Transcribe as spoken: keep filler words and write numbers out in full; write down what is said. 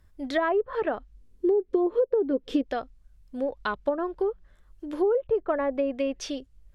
Driver, ମୁଁ ବହୁତ ଦୁଃଖିତ। ମୁଁ ଆପଣଙ୍କୁ ଭୁଲ ଠିକଣା ଦେଇ ଦେଇଛି।